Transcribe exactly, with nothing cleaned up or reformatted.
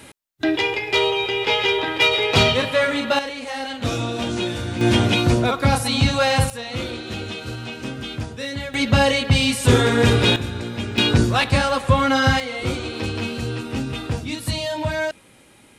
If everybody had an ocean across the U S A, then everybody'd be served like California.